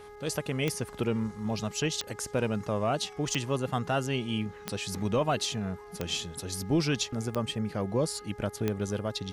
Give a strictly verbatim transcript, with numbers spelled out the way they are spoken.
To jest takie miejsce, w którym można przyjść, eksperymentować, puścić wodze fantazji i coś zbudować, coś, coś zburzyć. Nazywam się Michał Głos i pracuję w rezerwacie